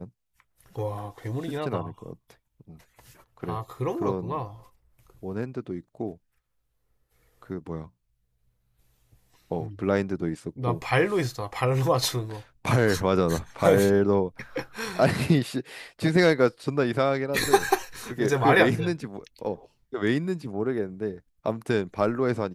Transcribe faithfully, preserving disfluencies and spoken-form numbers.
와, 괴물이긴 쉽진 않을 하다. 것 같아. 음, 그래. 아, 그런 그런 거였구나. 원핸드도 있고 그 뭐야? 어 음. 블라인드도 나 있었고 발로 있었잖아. 발로 맞추는 거. 발 맞아 나 발도 아니 씨 지금 생각하니까 존나 이상하긴 한데 그게 이제 그게 말이 왜 안 돼. 있는지 모, 어 그게 왜 있는지 모르겠는데 아무튼 발로 해서 한